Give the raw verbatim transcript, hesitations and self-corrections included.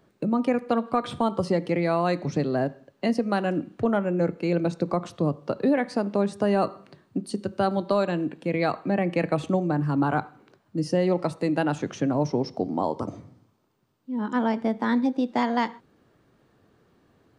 Mä oon kirjoittanut kaksi fantasiakirjaa aikuisille. Ensimmäinen Punainen nyrkki ilmestyi kaksituhattayhdeksäntoista ja nyt sitten tämä mun toinen kirja Merenkirkas nummenhämärä, niin se julkaistiin tänä syksynä Osuuskummalta. Joo, aloitetaan heti tällä